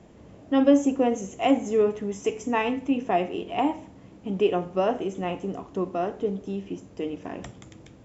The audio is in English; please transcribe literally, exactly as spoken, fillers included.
number sequence is S zero two six nine three five eight F and date of birth is nineteen October twenty twenty five